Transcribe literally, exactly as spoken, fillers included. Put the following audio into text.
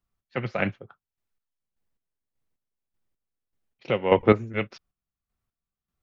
Ich glaube, das ist einfach. Ich glaube auch, das ist jetzt